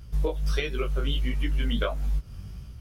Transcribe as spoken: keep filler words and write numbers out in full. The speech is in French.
Portrait de la famille du duc de Milan.